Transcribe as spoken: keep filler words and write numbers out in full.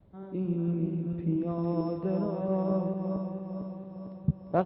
این پیاده را